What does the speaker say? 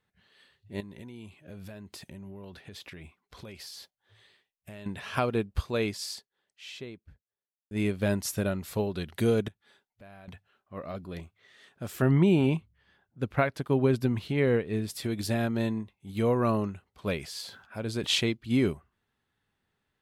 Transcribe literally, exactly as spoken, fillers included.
in any event in world history, place. And how did place shape the events that unfolded, good, bad, or ugly? Uh, for me, the practical wisdom here is to examine your own place. How does it shape you?